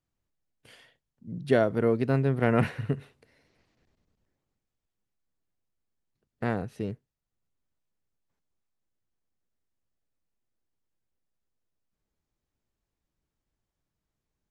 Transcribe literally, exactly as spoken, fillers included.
Ya, pero ¿qué tan temprano? Ah, sí.